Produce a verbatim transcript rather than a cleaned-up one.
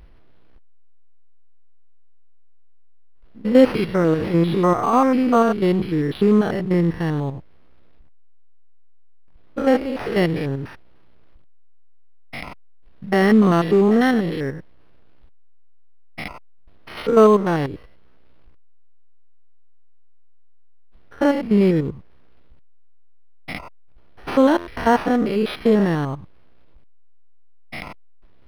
Visitor is your already logged into Schema admin panel. Click Extensions. Then Module Manager. Scroll right. Click New. Select Custom H T M L.